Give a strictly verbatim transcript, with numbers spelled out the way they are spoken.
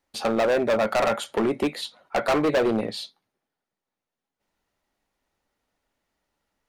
mitjançant la venda de càrrecs polítics a canvi de diners.